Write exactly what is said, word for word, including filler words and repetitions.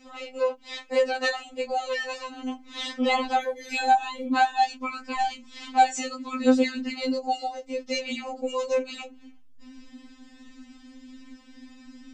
Agradeciendo por Dios y no teniendo cómo vestirte, vinimos como dormido.